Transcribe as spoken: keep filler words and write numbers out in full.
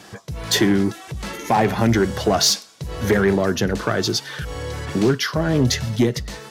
to five hundred plus very large enterprises. We're trying to get